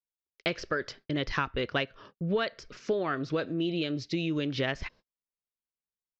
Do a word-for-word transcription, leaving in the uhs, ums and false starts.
expert in a topic? Like, what forms, what mediums do you ingest?